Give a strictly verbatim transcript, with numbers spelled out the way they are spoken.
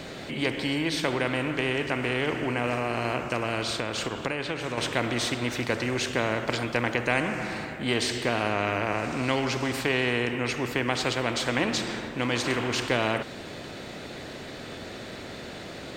I aquí segurament ve també una de les sorpreses o dels canvis significatius que presentem aquest any, i és que no us vull fer, no us vull fer masses avançaments, només dir-vos que